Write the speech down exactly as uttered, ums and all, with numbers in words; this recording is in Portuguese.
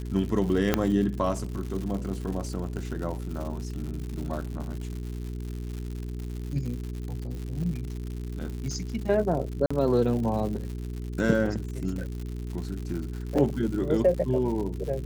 num problema e ele passa por toda uma transformação até chegar ao final, assim, num, num marco narrativo. Uhum. É. Isso que dá, dá valor a uma obra. É, sim, com certeza. Pô, Pedro, eu tô,